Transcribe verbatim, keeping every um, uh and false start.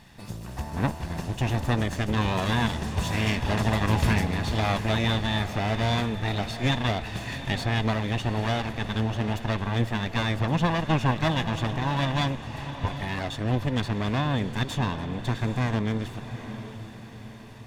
Muchos están diciendo, eh, sí, claro que lo conocen, es la playa de Zahara de la Sierra, ese maravilloso lugar que tenemos en nuestra provincia de Cádiz. Vamos a hablar con su alcalde, con Santiago Galván, porque ha sido un fin de semana intenso, mucha gente también disfrutando.